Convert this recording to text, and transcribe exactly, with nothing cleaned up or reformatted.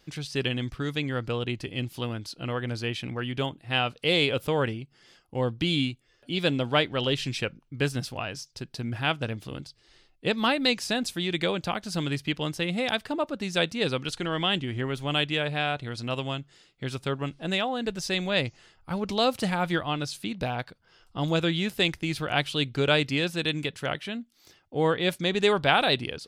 interested in improving your ability to influence an organization where you don't have A, authority, or B, even the right relationship business-wise to, to have that influence, it might make sense for you to go and talk to some of these people and say, hey, I've come up with these ideas. I'm just going to remind you, here was one idea I had, here's another one, here's a third one, and they all ended the same way. I would love to have your honest feedback on whether you think these were actually good ideas that didn't get traction, or if maybe they were bad ideas,